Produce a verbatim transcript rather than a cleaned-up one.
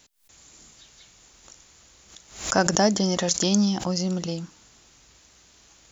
когда день рождения у земли